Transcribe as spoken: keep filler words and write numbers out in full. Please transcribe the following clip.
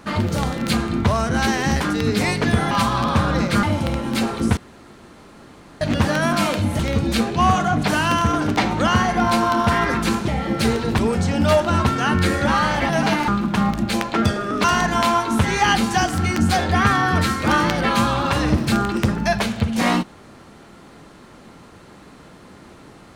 But I had to hit the road. In the port of town, right on. Don't you know about that rider? Right on, see I just keep sit down. Right on.